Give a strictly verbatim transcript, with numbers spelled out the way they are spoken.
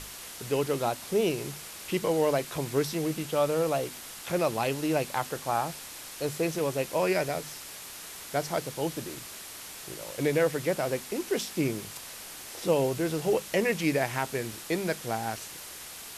the dojo got clean, people were like conversing with each other, like kind of lively, like after class. And Sensei was like, oh yeah, that's that's how it's supposed to be, you know. And they never forget that. I was like, interesting. So there's a whole energy that happens in the class